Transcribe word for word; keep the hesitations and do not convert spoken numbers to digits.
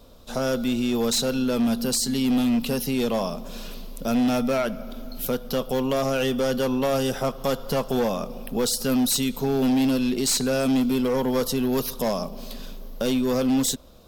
وأصحابه وسلم تسليما كثيرا. أما بعد، فاتقوا الله عباد الله حق التقوى، واستمسكوا من الإسلام بالعروة الوثقى. أيها المسلمون،